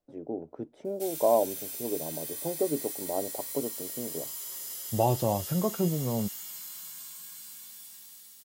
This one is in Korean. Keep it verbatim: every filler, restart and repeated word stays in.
가지고 그 친구가 엄청 기억에 남아. 내 성격이 조금 많이 바꿔졌던 친구야. 맞아. 생각해보면